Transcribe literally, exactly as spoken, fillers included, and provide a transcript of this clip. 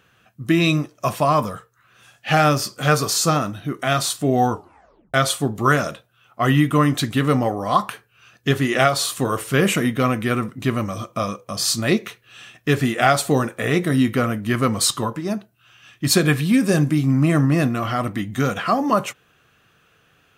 being a father, has has a son who asks for asks for bread, are you going to give him a rock? If he asks for a fish, are you going to get, give him a, a, a snake? If he asks for an egg, are you going to give him a scorpion? He said, if you then, being mere men, know how to be good, how much